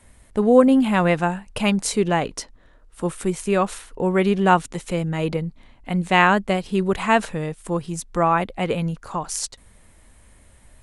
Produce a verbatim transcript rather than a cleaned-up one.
The warning, however, came too late, for Frithiof already loved the fair maiden, and vowed that he would have her for his bride at any cost.